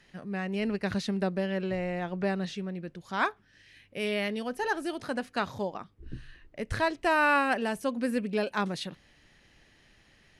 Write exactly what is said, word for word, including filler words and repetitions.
מעניין, וככה שמדבר אל הרבה אנשים, אני בטוחה. אני רוצה להחזיר אותך דווקא אחורה. התחלת לעסוק בזה בגלל אבא שלך.